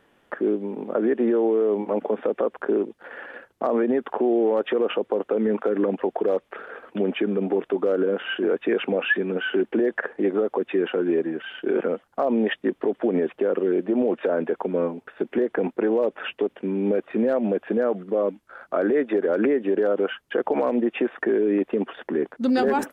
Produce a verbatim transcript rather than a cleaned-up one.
că ieri eu am constatat că am venit cu același apartament care l-am procurat muncind în Portugalia și aceeași mașină și plec exact cu aceeași avere. Și am niște propuneri chiar de mulți ani de acum să plec în privat și tot mă țineam, mă țineam alegeri, alegeri iarăși și acum am decis că e timpul să plec. Dumneavoastră